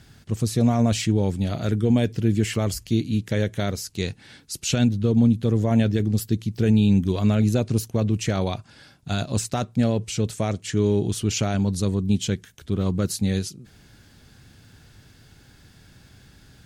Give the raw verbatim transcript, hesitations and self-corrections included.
profesjonalna siłownia, ergometry wioślarskie i kajakarskie, sprzęt do monitorowania diagnostyki treningu, analizator składu ciała. Ostatnio przy otwarciu usłyszałem od zawodniczek, które obecnie